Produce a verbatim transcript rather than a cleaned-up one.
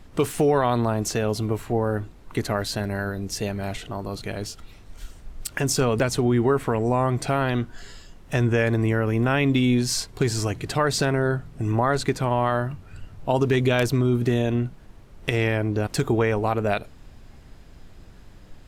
before online sales and before Guitar Center and Sam Ash and all those guys. And so that's what we were for a long time. And then in the early nineties, places like Guitar Center and Mars Guitar, all the big guys moved in and uh, took away a lot of that